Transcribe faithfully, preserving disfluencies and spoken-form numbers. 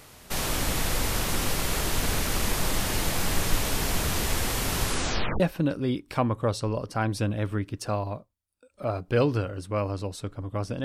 Definitely come across a lot of times, and every guitar uh, builder as well has also come across it. And